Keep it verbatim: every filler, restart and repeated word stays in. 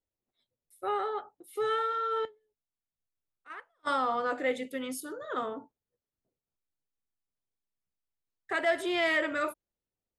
Fa- fa- Não, não acredito nisso, não. Cadê o dinheiro, meu